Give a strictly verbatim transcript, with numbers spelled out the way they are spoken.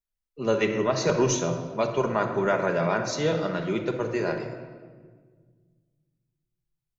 La diplomàcia russa va tornar a cobrar rellevància en la lluita partidària.